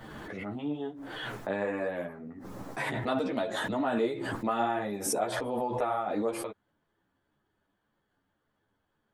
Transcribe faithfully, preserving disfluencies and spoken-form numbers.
cachorrinha, é... nada demais. Não malhei, mas acho que eu vou voltar, igual eu te falei.